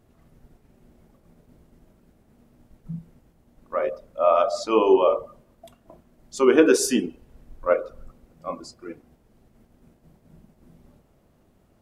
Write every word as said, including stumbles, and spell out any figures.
Right. Uh, so, uh, so we had the scene, right, on the screen.